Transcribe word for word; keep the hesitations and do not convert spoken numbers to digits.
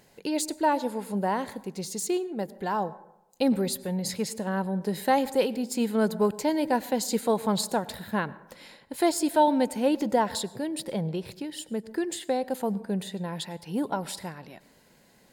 Eerste plaatje voor vandaag, dit is te zien met blauw. In Brisbane is gisteravond de vijfde editie van het Botanica Festival van start gegaan. Een festival met hedendaagse kunst en lichtjes, met kunstwerken van kunstenaars uit heel Australië.